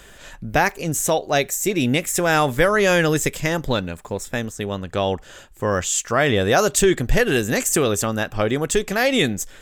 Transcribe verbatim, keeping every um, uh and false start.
Back in Salt Lake City, next to our very own Alyssa Camplin, of course, famously won the gold for Australia. The other two competitors next to Alyssa on that podium were two Canadians,